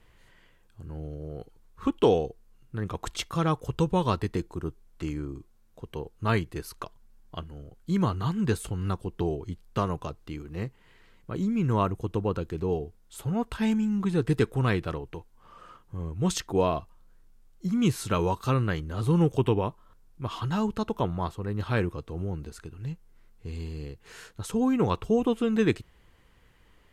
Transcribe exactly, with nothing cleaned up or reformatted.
あのー、ふと何か口から言葉が出てくるっていうことないですか？あのー、今なんでそんなことを言ったのかっていうね、まあ、意味のある言葉だけどそのタイミングじゃ出てこないだろうと、うん、もしくは意味すらわからない謎の言葉、まあ、鼻歌とかもまあそれに入るかと思うんですけどね、えー、そういうのが唐突に出てきて、